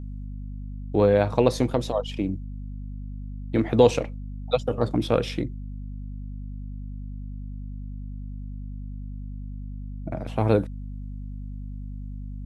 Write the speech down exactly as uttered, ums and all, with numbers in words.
وهخلص يوم خمسة وعشرين، يوم حداشر حداشر خمسة وعشرين. آه، شهر